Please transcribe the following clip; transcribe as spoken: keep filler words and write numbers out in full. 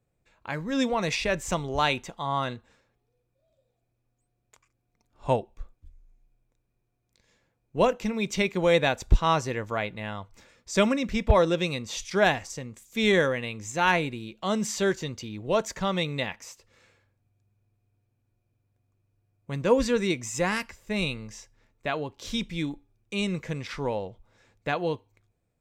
I really want to shed some light on hope. What can we take away that's positive right now? So many people are living in stress and fear and anxiety, uncertainty. What's coming next? When those are the exact things that will keep you in control, that will